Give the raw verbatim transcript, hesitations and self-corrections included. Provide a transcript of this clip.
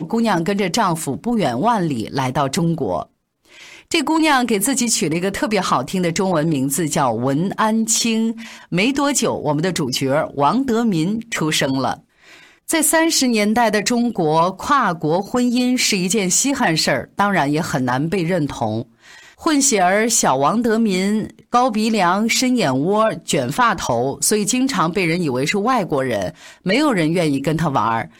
姑娘跟着丈夫不远万里来到中国。这姑娘给自己取了一个特别好听的中文名字，叫文安清。没多久，我们的主角王德民出生了。在三十年代的中国，跨国婚姻是一件稀罕事儿，当然也很难被认同。混血儿小王德民，高鼻梁、深眼窝、卷发头，所以经常被人以为是外国人，没有人愿意跟他玩。